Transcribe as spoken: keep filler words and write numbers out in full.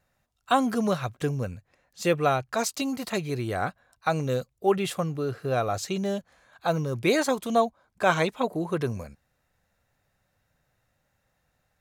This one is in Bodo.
आं गोमोहाबदोंमोन जेब्ला कास्टिं दिथागिरिया आंनो अ'डिशनबो होआलासैनो आंनो बे सावथुनाव गाहाय फावखौ होदोंमोन।